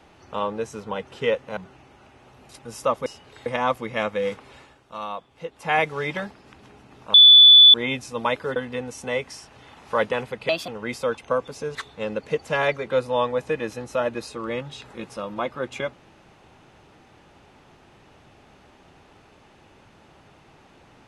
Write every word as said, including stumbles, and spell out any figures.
Um, this is my kit. Uh, this stuff we have, we have a uh, pit tag reader. Uh, reads the microinserted in the snakes for identification and research purposes. And the pit tag that goes along with it is inside the syringe. It's a microchip.